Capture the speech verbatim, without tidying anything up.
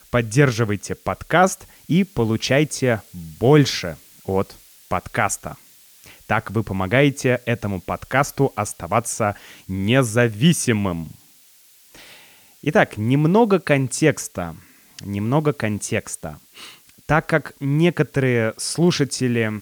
Поддерживайте подкаст и получайте больше от подкаста. Так вы помогаете этому подкасту оставаться независимым. Итак, немного контекста. Немного контекста. Так как некоторые слушатели